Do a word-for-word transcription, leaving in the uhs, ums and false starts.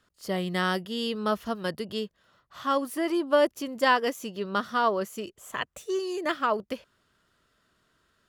ꯆꯥꯏꯅꯥꯒꯤ ꯃꯐꯝ ꯑꯗꯨꯒꯤ ꯍꯥꯎꯖꯔꯤꯕ ꯆꯤꯟꯖꯥꯛ ꯑꯁꯤꯒꯤ ꯃꯍꯥꯎ ꯑꯁꯤ ꯁꯥꯊꯤꯅ ꯍꯥꯎꯇꯦ꯫